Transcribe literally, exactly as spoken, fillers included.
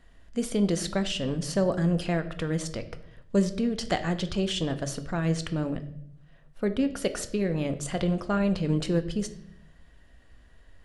This indiscretion, so uncharacteristic, was due to the agitation of a surprised moment, for Duke's experience had inclined him to a peace